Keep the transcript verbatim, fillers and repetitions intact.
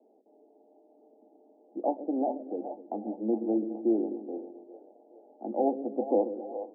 He often lectured on his midway experiences and authored the book